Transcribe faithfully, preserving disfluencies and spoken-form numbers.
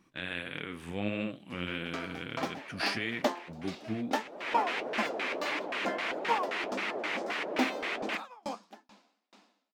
euh, vont euh, toucher beaucoup